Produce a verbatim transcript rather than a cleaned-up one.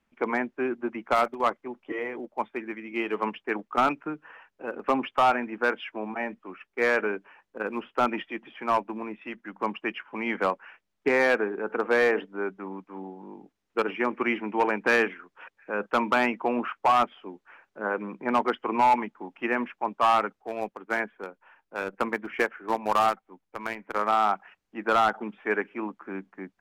especificamente dedicado àquilo que é o Concelho da Vidigueira. Vamos ter o Cante, uh, vamos estar em diversos momentos, quer uh, no stand institucional do município que vamos ter disponível, quer através de, do, do, da região turismo do Alentejo, uh, também com um espaço um, enogastronómico, que iremos contar com a presença uh, também do chefe João Morato, que também trará e dará a conhecer aquilo que, que,